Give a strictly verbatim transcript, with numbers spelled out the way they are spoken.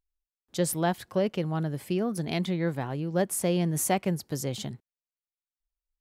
Just left-click in one of the fields and enter your value, let's say in the seconds position.